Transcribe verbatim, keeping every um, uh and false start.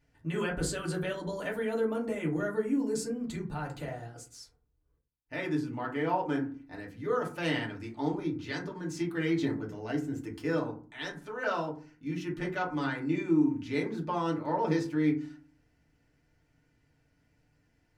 New episodes available every other Monday wherever you listen to podcasts. Hey, this is Mark A. Altman, and if you're a fan of the only gentleman secret agent with a license to kill and thrill, you should pick up my new James Bond oral history